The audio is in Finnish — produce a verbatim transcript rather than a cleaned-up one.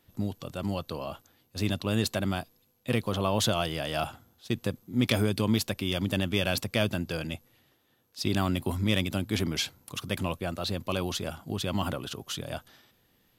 muuttaa tätä muotoa. Ja siinä tulee entistä enemmän erikoisalan osaajia ja sitten mikä hyöty on mistäkin ja miten ne viedään sitä käytäntöön, niin siinä on niin kuin mielenkiintoinen kysymys, koska teknologia antaa siihen paljon uusia, uusia mahdollisuuksia. Ja